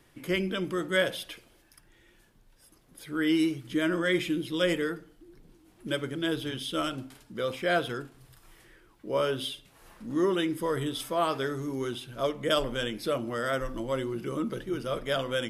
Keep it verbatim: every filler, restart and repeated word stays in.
The kingdom progressed. Three generations later, Nebuchadnezzar's son, Belshazzar, was ruling for his father, who was out gallivanting somewhere. I don't know what he was doing, but he was out gallivanting